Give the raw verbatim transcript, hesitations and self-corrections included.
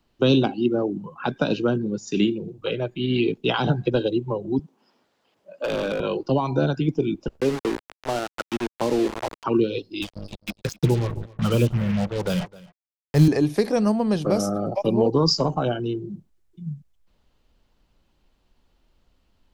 باقي اللعيبه وحتى اشباه الممثلين، وبقينا في في عالم كده غريب موجود. آه وطبعا ده نتيجه الترند، هم بيظهروا بيحاولوا يكسبوا مبالغ من الموضوع ده يعني. ال- الفكره ان هم مش ف- بس بيظهروا، فالموضوع الصراحه يعني